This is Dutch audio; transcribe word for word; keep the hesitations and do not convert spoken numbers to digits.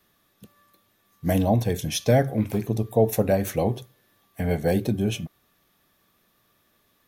Mijn land heeft een sterk ontwikkelde koopvaardijvloot en wij weten dus